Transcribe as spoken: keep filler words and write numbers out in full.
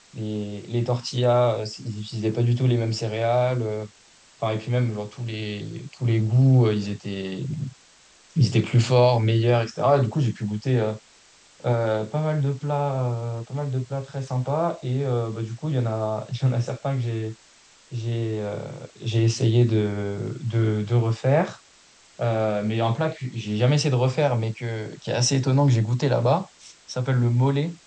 Les, les tortillas, euh, ils n'utilisaient pas du tout les mêmes céréales. euh, Enfin, et puis même, genre, tous les, tous les goûts, euh, ils étaient, ils étaient plus forts, meilleurs, et cetera. Et du coup, j'ai pu goûter euh, euh, pas mal de plats, euh, pas mal de plats très sympas. Et euh, bah, du coup, il y en a, il y en a certains que j'ai, j'ai, euh, j'ai essayé de, de, de refaire. Euh, mais un plat que j'ai jamais essayé de refaire, mais que, qui est assez étonnant que j'ai goûté là-bas, ça s'appelle le mollet.